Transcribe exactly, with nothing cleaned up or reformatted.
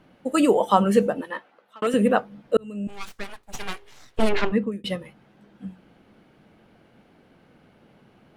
กูก็อยู่กับความรู้สึกแบบนั้นอะความรู้สึกที่แบบเออมึงรักแฟนกูใช่ไหมมึงยังทำให้กูอยู่ใช่ไหม